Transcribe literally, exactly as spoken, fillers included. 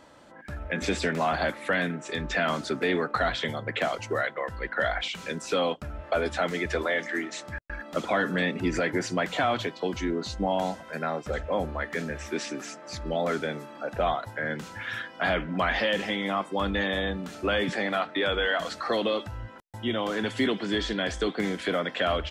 And sister-in-law had friends in town, so they were crashing on the couch where I normally crash. And so by the time we get to Landry's apartment, he's like, this is my couch. I told you it was small. And I was like, oh my goodness, this is smaller than I thought. And I had my head hanging off one end, legs hanging off the other. I was curled up, you know, in a fetal position. I still couldn't even fit on the couch.